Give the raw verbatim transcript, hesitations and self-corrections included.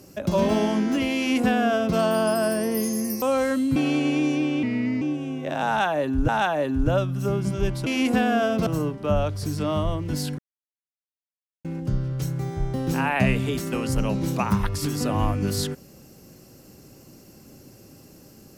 I only have eyes for me. I, I love those little, we have little boxes on the screen. I hate those little boxes on the screen.